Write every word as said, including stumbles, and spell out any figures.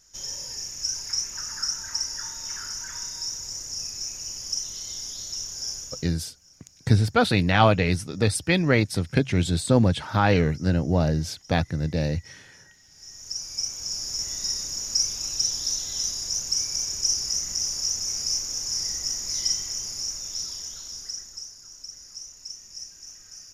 Is because especially nowadays, the spin rates of pitchers is so much higher than it was back in the day.